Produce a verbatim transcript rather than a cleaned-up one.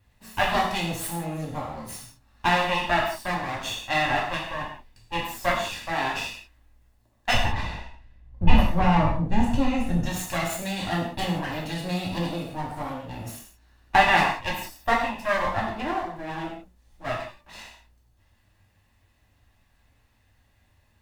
I fucking fully loathe. I hate that so much, and I think that it's such trash. Wow, these case disgusts me and enrages me in equal quantities. I know, it's fucking terrible. I mean, you know what really? Look.